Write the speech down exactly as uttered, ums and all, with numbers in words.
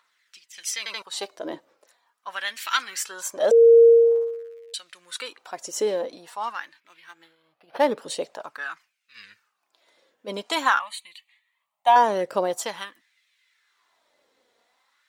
digitalisering af projekterne, og hvordan forandringsledelsen ad, som du måske praktiserer i forvejen, når vi har med digitale projekter at gøre. Mm. Men i det her afsnit, der kommer jeg til at have